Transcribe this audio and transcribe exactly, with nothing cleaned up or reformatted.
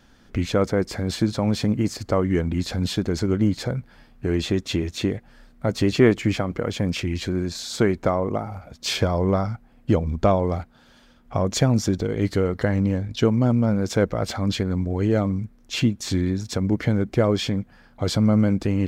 比较在城市中心一直到远离城市的这个历程有一些结界。那结界的具象表现其实就是隧道啦、桥啦、甬道啦，好，这样子的一个概念，就慢慢的再把场景的模样、气质、整部片的调性好像慢慢定义